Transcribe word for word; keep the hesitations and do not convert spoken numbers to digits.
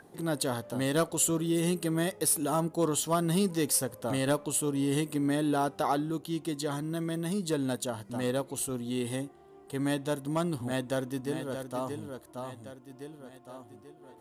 देखना चाहता। मेरा कसूर ये है कि मैं इस्लाम को रुस्वा नहीं देख सकता। मेरा कसूर ये है कि मैं ला ताल्लुकी के जहन्नम में नहीं जलना चाहता। मेरा कसूर ये है कि मैं दर्दमंद हूँ, मैं दर्द दिल रखता हूँ।